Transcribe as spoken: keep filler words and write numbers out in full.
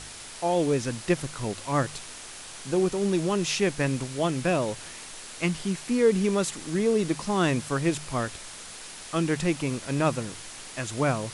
always a difficult art, though with only one ship and one bell, and he feared he must really decline for his part, undertaking another as well.